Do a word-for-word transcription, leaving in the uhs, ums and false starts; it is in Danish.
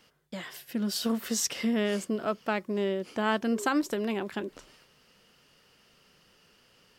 ja, filosofisk sådan opbakkende. Der er den samme stemning omkring.